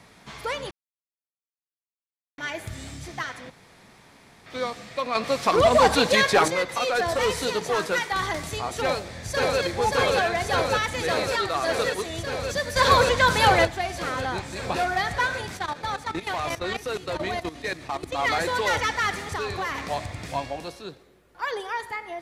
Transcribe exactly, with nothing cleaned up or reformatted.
所以你 M S 一是大金。对啊，当然这厂商都自己讲了，他在测试的过程看得很清楚，是不是不会有人有发现有这样子的事情？是不是后续就没有人追查了？有人帮你找到上面有 M S 一的问题，你竟然说大家大惊小怪，网网红的事。二零二三年。